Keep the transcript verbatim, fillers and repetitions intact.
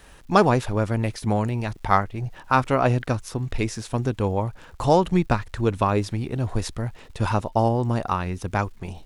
My wife, however, next morning at parting, after I had got some paces from the door, called me back to advise me in a whisper to have all my eyes about me.